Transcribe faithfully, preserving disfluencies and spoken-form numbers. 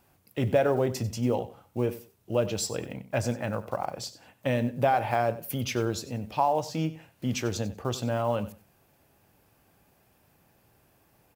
a better way to deal with legislating as an enterprise. And that had features in policy, features in personnel, and